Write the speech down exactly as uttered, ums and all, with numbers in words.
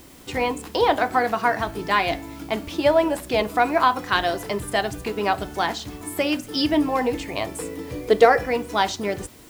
nutrients and are part of a heart-healthy diet. And peeling the skin from your avocados instead of scooping out the flesh saves even more nutrients. The dark green flesh near the